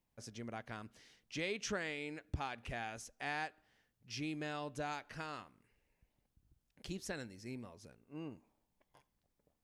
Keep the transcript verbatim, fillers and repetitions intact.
at gmail dot com. JTrain Podcast at gmail dot com. Keep sending these emails in. Mm.